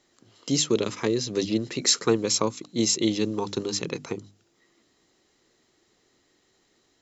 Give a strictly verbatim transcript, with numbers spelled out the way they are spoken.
These were the highest virgin peaks climbed by Southeast Asian mountaineers at that time.